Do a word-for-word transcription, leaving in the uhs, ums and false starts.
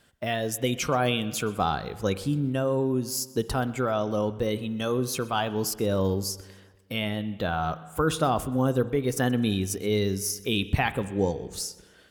as they try and survive. Like, he knows the tundra a little bit. He knows survival skills. And uh, first off, one of their biggest enemies is a pack of wolves.